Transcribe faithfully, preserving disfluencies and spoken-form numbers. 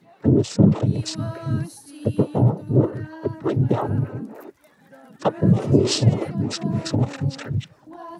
miłości, dobra,